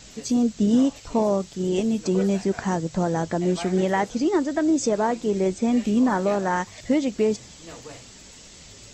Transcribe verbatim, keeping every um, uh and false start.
Chin di togi ni dine zu kag tola gamishuni la tiring anza dami sheba gile chen di na lola project